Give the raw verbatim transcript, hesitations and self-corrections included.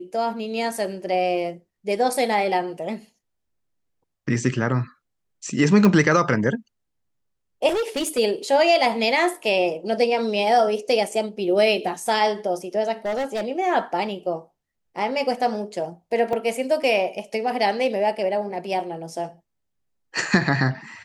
todas niñas entre de doce en adelante. Sí, sí, claro. Sí, es muy complicado aprender. Es difícil. Yo veía a las nenas que no tenían miedo, ¿viste? Y hacían piruetas, saltos y todas esas cosas, y a mí me daba pánico. A mí me cuesta mucho, pero porque siento que estoy más grande y me voy a quebrar una pierna, no sé.